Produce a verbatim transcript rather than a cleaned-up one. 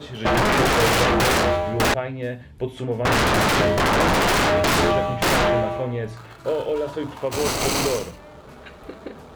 Jeżeli było fajnie, podsumowanie jakąś na koniec. O, Ola sobie trwa Pomidor.